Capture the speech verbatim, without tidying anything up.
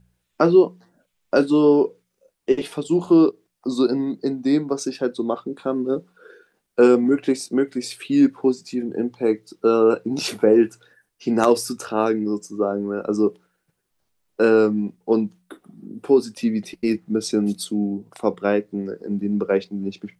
Also, also ich versuche so in, in dem, was ich halt so machen kann, ne, äh, möglichst, möglichst viel positiven Impact äh, in die Welt hinauszutragen, sozusagen. Ne? Also ähm, und Positivität ein bisschen zu verbreiten in den Bereichen, in denen ich mich